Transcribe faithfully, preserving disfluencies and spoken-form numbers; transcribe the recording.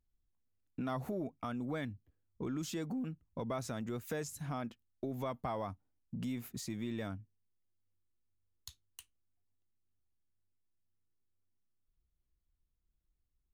Na who and when Olusegun Obasanjo first hand over power give civilian?